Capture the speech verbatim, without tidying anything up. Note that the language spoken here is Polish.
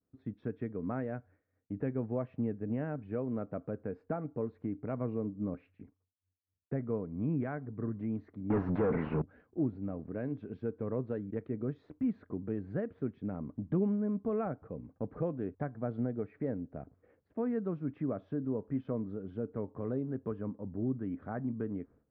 trzeciego maja i tego właśnie dnia wziął na tapetę stan polskiej praworządności. Tego nijak Brudziński nie zdzierżył. Uznał wręcz, że to rodzaj jakiegoś spisku, by zepsuć nam, dumnym Polakom, obchody tak ważnego święta. Swoje dorzuciła Szydło, pisząc, że to kolejny poziom obłudy i hańby, niech